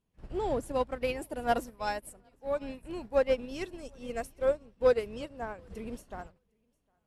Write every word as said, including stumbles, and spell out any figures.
ну, с его управлением страна развивается. Он, ну, более мирный и настроен более мирно к другим странам.